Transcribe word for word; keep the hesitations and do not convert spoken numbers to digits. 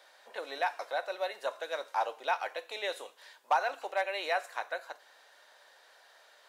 ठेवलेल्या अकरा तलवारी जप्त करत आरोपीला अटक केली असून बादल खोब्रागडे याच घातक